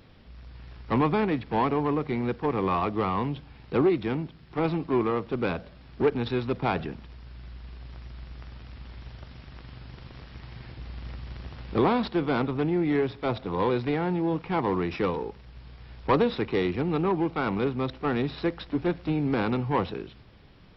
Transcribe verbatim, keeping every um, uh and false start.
From a vantage point overlooking the Potala grounds, the regent, present ruler of Tibet, witnesses the pageant. The last event of the New Year's festival is the annual cavalry show. For this occasion, the noble families must furnish six to fifteen men and horses.